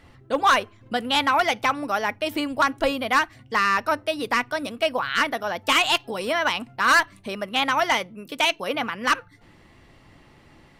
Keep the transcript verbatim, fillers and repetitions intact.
Đúng rồi, mình nghe nói là trong gọi là cái phim One Piece này đó là có cái gì ta, có những cái quả người ta gọi là trái ác quỷ á mấy bạn. Đó, thì mình nghe nói là cái trái ác quỷ này mạnh lắm.